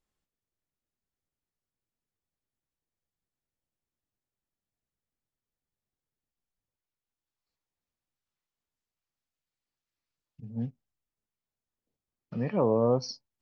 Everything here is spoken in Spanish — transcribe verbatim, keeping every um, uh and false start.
Ujú. Mira vos.